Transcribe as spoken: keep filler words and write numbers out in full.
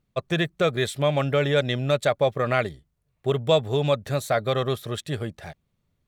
ଅତିରିକ୍ତ ଗ୍ରୀଷ୍ମମଣ୍ଡଳୀୟ ନିମ୍ନଚାପ ପ୍ରଣାଳୀ ପୂର୍ବ ଭୂମଧ୍ୟସାଗରରୁ ସୃଷ୍ଟି ହୋଇଥାଏ ।